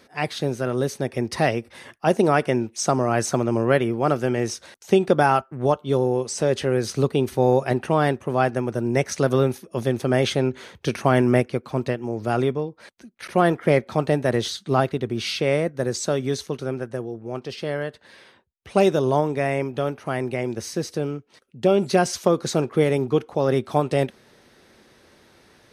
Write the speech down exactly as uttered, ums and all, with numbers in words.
actions that a listener can take. I think I can summarize some of them already. One of them is think about what your searcher is looking for and try and provide them with the next level of information to try and make your content more valuable. Try and create content that is likely to be shared, that is so useful to them that they will want to share it. Play the long game. Don't try and game the system. Don't just focus on creating good quality content.